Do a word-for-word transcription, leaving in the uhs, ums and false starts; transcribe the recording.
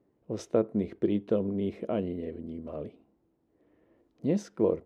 Ostatných prítomných ani nevnímali. Neskôr